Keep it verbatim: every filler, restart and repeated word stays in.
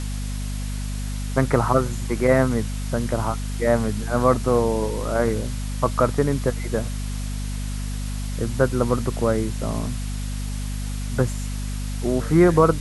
بنك الحظ جامد، بنك الحظ جامد انا برضو. ايوه، فكرتني انت في ده. البدلة برضو كويس اه. بس وفي برضو